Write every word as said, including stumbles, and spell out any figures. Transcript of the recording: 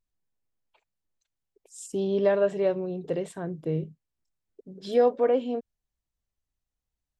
Sí, la verdad sería muy interesante. Yo, por ejemplo,